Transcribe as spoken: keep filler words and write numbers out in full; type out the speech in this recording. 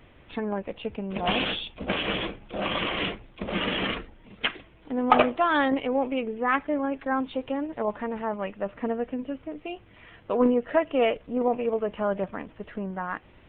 kind of like a chicken mush. And then when you're done, it won't be exactly like ground chicken. It will kind of have like this kind of a consistency. But when you cook it, you won't be able to tell a difference between that